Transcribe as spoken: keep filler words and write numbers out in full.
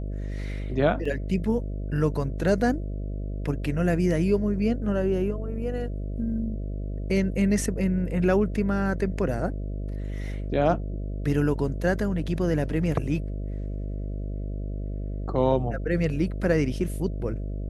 ¿Ya? Pero al tipo lo contratan porque no le había ido muy bien, no le había ido muy bien en, en, en, ese, en, en la última temporada. ¿Ya? Pero lo contrata un equipo de la Premier League. ¿Cómo? La Premier League para dirigir fútbol.